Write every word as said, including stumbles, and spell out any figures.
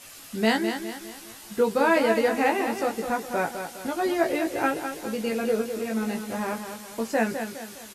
Men då började jag här och sa till pappa, nu röjer jag ut allt och vi delade upp Lena och Anette här. Och sen